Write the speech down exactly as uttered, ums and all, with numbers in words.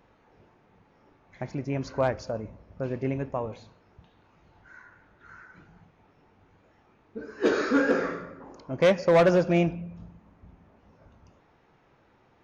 actually G M squared, sorry, because we're dealing with powers. Okay, so what does this mean?